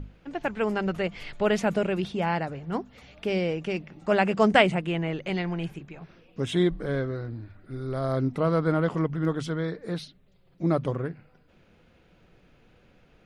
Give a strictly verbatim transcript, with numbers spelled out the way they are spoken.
Empezar preguntándote por esa torre vigía árabe, ¿no? Que, que con la que contáis aquí en el en el municipio. Pues sí, eh, la entrada de Narejo lo primero que se ve es una torre.